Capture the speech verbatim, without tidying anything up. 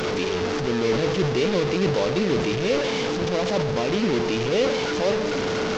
होती है। जो लोहे की देह होती है, बॉडी होती है, वो थोड़ा सा बड़ी होती है और